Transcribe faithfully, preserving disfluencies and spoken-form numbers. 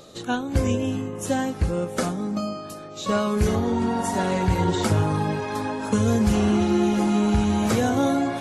想你在何方，笑容在脸上，和你